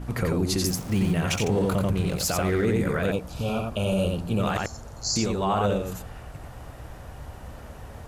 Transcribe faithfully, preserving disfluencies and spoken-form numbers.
Aramco, which is the national oil company of Saudi Arabia, right? Yeah. And, you know, I see a lot of